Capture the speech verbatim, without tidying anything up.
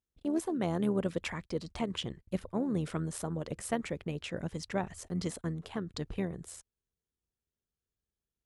He was a man who would have attracted attention, if only from the somewhat eccentric nature of his dress and his unkempt appearance.